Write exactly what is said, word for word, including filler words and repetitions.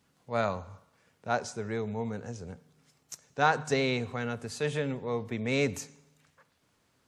Well, that's the real moment, isn't it? That day when a decision will be made.